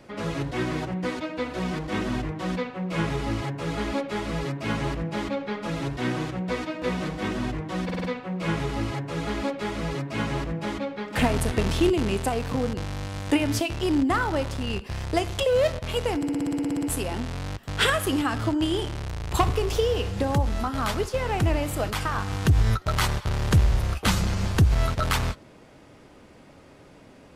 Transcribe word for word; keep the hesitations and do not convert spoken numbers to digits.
ใครจะเป็นที่หนึ่งในใจคุณเตรียมเช็คอินหน้าเวทีและกรี๊ดให้เต็มเสียงห้าสิงหาคมนี้พบกันที่โดมมหาวิทยาลัยนเรศวรค่ะ